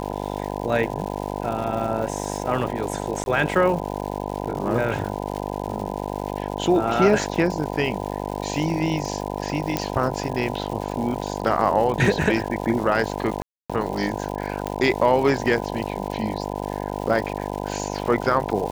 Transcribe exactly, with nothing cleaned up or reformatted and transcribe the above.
like uh, I don't know if you know cilantro. Okay. So uh, here's here's the thing. See these see these fancy names for foods that are all just basically rice cooked different ways. It always gets me confused. Like, for example,